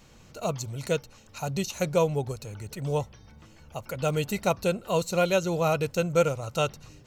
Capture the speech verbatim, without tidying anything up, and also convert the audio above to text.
ኣብ ዝምልከት ሓድሽ ሕጋዊ ሞጎተ ገጢምዎ ኣብ ቀዳመይቲ ካፕተን ኣውስትራልያ ዘወሃደተን በረራታት